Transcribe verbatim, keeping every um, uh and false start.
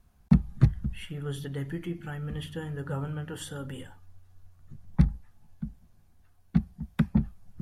She was the Deputy Prime Minister in the Government of Serbia.